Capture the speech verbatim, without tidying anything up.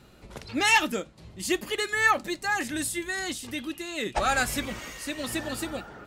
Merde! J'ai pris le mur, putain, je le suivais, je suis dégoûté. Voilà, c'est bon, c'est bon, c'est bon, c'est bon.